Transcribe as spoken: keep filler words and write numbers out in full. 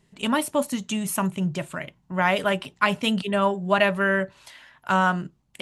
am I supposed to do something different, right? Like I think, you know, whatever um